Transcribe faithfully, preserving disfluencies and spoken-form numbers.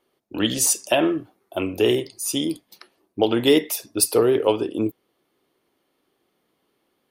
Rhys M. and Day C. Muldergate, The Story of the Infinite.